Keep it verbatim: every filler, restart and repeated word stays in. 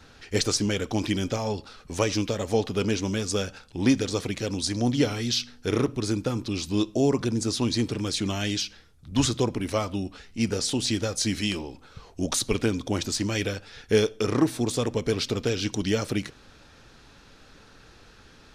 Esta cimeira continental vai juntar à volta da mesma mesa líderes africanos e mundiais, representantes de organizações internacionais, do setor privado e da sociedade civil. O que se pretende com esta cimeira é reforçar o papel estratégico de África